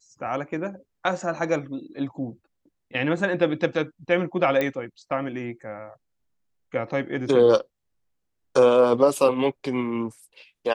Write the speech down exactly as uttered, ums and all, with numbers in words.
تعالى كده، اسهل حاجه ال- الكود. يعني مثلا انت بت- بت- بتعمل كود على ايه؟ طيب بتستعمل ايه ك كتايب اديتور؟ آه، آه، مثلا ممكن